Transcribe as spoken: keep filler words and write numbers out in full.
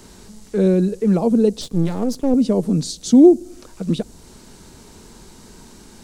äh, im Laufe des letzten Jahres, glaube ich, auf uns zu, hat mich